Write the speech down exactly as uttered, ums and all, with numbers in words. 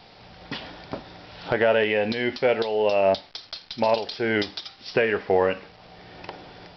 I got a, a new Federal uh, Model two stator for it.